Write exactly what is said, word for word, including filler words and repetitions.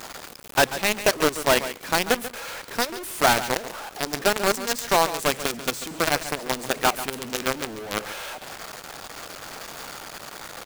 a tank that was like kind of kind of fragile, and the gun wasn't as strong as like the, the super excellent ones that got fielded later in the war.